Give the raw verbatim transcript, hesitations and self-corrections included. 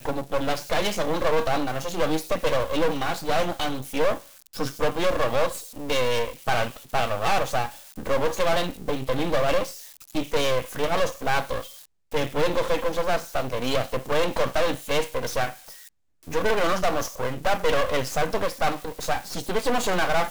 como por las calles algún robot anda. No sé si lo viste, pero Elon Musk ya anunció sus propios robots de para, para el hogar. O sea, robots que valen veinte mil dólares y te friegan los platos, te pueden coger cosas de las estanterías, te pueden cortar el césped. O sea, yo creo que no nos damos cuenta, pero el salto que está... O sea, si estuviésemos en una granja